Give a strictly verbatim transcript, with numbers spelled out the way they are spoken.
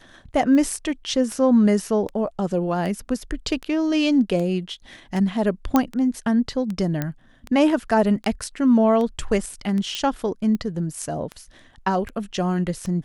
that Mister Chisel, Mizzle, or otherwise, was particularly engaged and had appointments until dinner, may have got an extra moral twist and shuffle into themselves out of Jarndyce and